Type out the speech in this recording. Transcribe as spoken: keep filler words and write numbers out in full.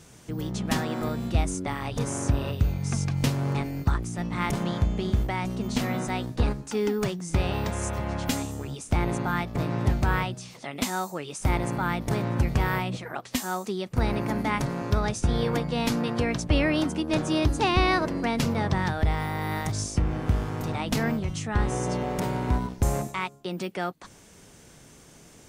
To each valuable guest I assist, and lots of had me be back, ensures I get to exist. Were you satisfied with the ride? Turn to hell, were you satisfied with your guide? Sure hope so. Do you plan to come back? Will I see you again? Did your experience convince you to tell a friend about us? Did I earn your trust? At Indigo